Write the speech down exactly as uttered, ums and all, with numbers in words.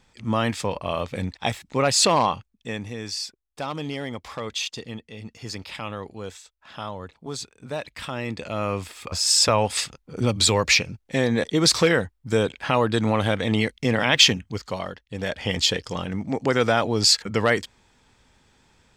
mindful of. And I, what I saw in his domineering approach to in, in his encounter with Howard was that kind of self-absorption. And it was clear that Howard didn't want to have any interaction with Guard in that handshake line, whether that was the right